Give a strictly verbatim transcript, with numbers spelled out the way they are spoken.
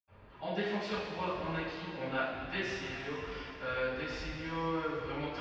En défenseur droit, on a qui? On a Del Ciglio, heu, Del Ciglio, heu, vraiment